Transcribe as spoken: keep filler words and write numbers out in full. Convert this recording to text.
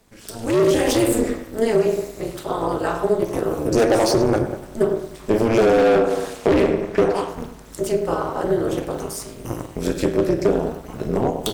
Oui, j'ai vu. Oui, oui. Entre la ronde et puis... Vous n'avez pas dansé vous-même? Non. Et vous le... Oui, j'ai pas... Ah non, non, j'ai pas dansé. Vous étiez peut-être là? Non.